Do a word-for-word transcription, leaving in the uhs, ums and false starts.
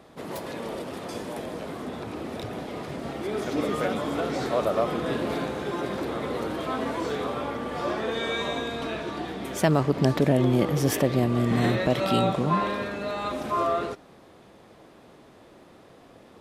Oh là là. Samochód naturalnie zostawiamy na parkingu.